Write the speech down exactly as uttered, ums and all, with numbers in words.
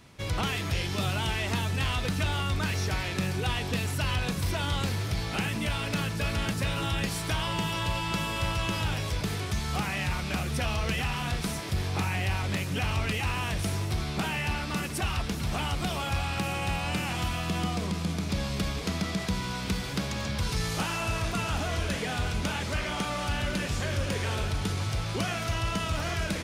I made what I have now become, I shine in light this silent sun, and you're not done until I start. I am notorious, I am inglorious, I am on top of the world. I'm a hooligan, McGregor Irish hooligan. We're